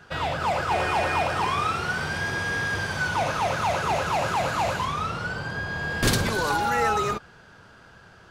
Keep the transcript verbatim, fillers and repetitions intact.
You are really